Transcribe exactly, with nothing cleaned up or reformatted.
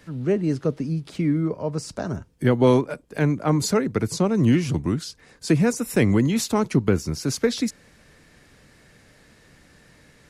really has got the E Q of a spanner. Yeah, well, and I'm sorry, but it's not unusual, Bruce. So here's the thing. When you start your business, especially